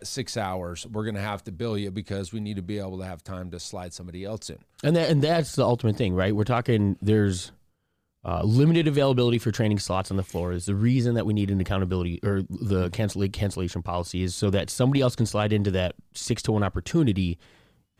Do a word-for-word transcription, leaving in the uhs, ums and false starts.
six hours, we're going to have to bill you because we need to be able to have time to slide somebody else in. And that, and that's the ultimate thing, right? We're talking there's uh, limited availability for training slots on the floor. Is the reason that we need an accountability or the cancel cancellation policy is so that somebody else can slide into that six to one opportunity